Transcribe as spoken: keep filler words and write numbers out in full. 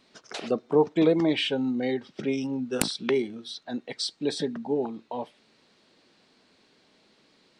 The proclamation made freeing the slaves an explicit goal of